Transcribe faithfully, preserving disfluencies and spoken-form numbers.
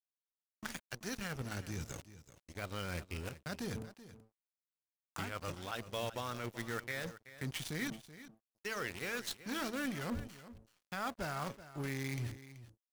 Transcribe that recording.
I did have an idea, though. You got an idea? I did. I did. You have a light bulb on over your head? Can't you see it? There it is. Yeah, there you go. How about we